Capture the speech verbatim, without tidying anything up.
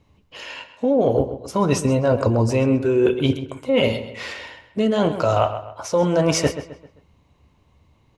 もう、そうですね。なんかもう全部行って、で、なんか、そんなにせ、